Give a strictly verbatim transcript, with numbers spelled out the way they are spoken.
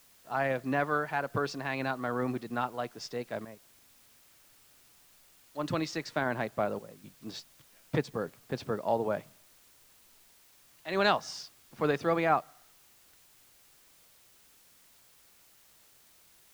I have never had a person hanging out in my room who did not like the steak I make. one twenty-six Fahrenheit, by the way. Just Pittsburgh, Pittsburgh all the way. Anyone else before they throw me out?